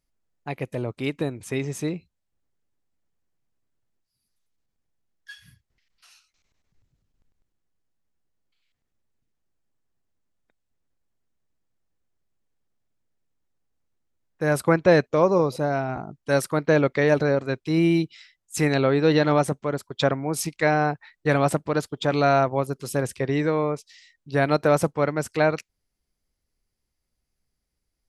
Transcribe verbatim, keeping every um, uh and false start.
A que te lo quiten, sí, sí, sí. Te das cuenta de todo, o sea, te das cuenta de lo que hay alrededor de ti. Sin el oído ya no vas a poder escuchar música, ya no vas a poder escuchar la voz de tus seres queridos, ya no te vas a poder mezclar.